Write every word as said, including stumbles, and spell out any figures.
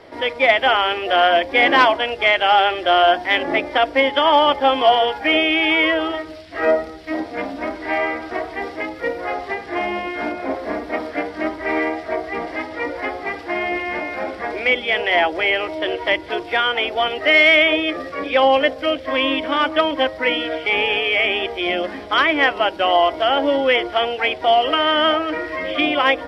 To get under, get out and get under, and picks up his automobile. Millionaire Wilson said to Johnny one day, your little sweetheart don't appreciate you. I have a daughter who is hungry for love. She likes